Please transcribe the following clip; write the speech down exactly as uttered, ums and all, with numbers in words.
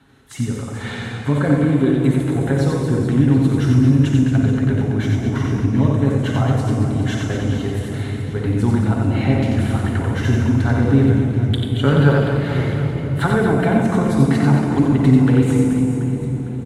Wolfgang Bievel ist Professor für Bildungs- und Schulmanagement an der Pädagogischen Hochschule Nordwestschweiz und mit ihm spreche ich jetzt über den sogenannten Happy-Faktor. Schönen guten Tag, Herr Bievel. Schönen Tag. Fangen wir mal ganz kurz und knapp und mit den Basics